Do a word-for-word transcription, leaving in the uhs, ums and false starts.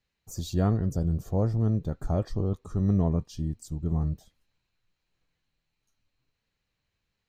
hat sich Young in seinen Forschungen der Cultural Criminology zugewandt.